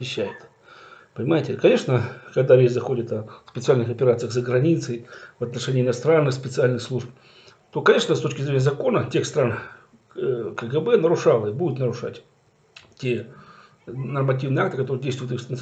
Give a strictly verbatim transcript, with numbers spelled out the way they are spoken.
защищает. Понимаете, конечно, когда речь заходит о специальных операциях за границей, в отношении иностранных специальных служб, то, конечно, с точки зрения закона, тех стран КГБ нарушало и будет нарушать те нормативные акты, которые действуют в